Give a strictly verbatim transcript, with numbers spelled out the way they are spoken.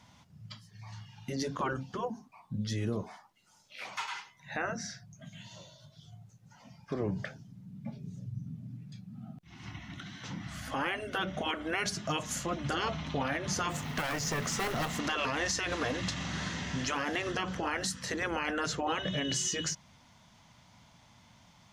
is equal to zero. Hence proved. Find the coordinates of the points of trisection of the line segment joining the points three, minus one and six.